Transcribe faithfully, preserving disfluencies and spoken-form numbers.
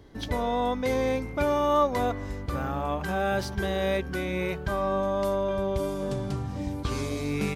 transforming power, thou hast made me whole.